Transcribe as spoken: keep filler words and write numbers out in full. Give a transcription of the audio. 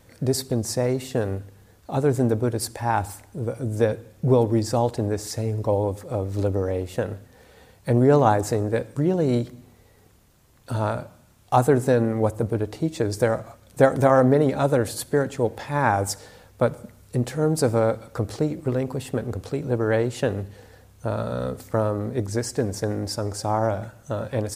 dispensation other than the Buddhist path that will result in this same goal of, of liberation, and realizing that really, uh, other than what the Buddha teaches, there, there, there are many other spiritual paths, but in terms of a complete relinquishment and complete liberation uh, from existence in samsara uh, and its